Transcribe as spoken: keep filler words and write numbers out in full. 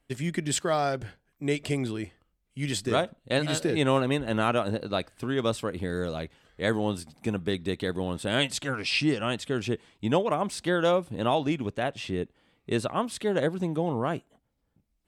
If you could describe Nate Kingsley, you just did. Right. And you just did. You know what I mean? And I don't, like, three of us right here, like, everyone's going to big dick everyone saying, I ain't scared of shit. I ain't scared of shit. You know what I'm scared of? And I'll lead with that shit, is I'm scared of everything going right.